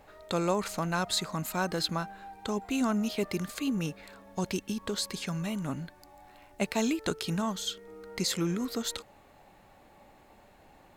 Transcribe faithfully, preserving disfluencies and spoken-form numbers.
το λόρθον άψυχον φάντασμα, το οποίον είχε την φήμη ότι ήτο στοιχειωμένον. Εκαλεί το κοινός, της λουλούδος το